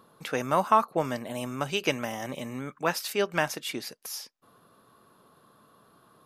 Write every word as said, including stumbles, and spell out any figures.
to a Mohawk woman and a Mohegan man in Westfield, Massachusetts.